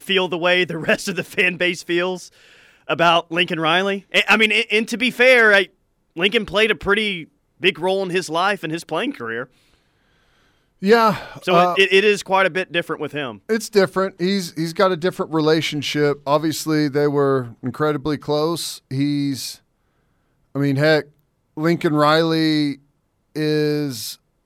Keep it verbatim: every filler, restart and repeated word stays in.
feel the way the rest of the fan base feels about Lincoln Riley. I mean, and to be fair, I, Lincoln played a pretty big role in his life and his playing career. Yeah. So uh, it, it is quite a bit different with him. It's different. He's He's got a different relationship. Obviously, they were incredibly close. He's, I mean, heck, Lincoln Riley is